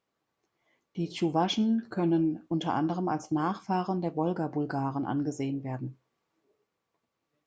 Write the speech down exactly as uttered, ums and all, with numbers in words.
Die Tschuwaschen können unter anderem als Nachfahren der Wolga-Bulgaren angesehen werden.